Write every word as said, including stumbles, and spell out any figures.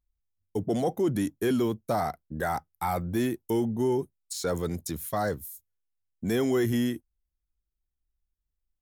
Okpomọkụ dị elu taa ga-adị ogo seventy-five na-enweghị